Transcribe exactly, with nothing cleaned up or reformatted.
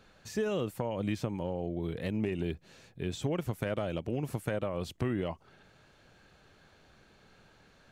for ligesom at anmelde sorte forfattere eller brune forfatteres bøger.